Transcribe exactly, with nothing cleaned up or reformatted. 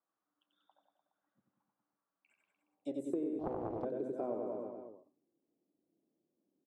It said that is our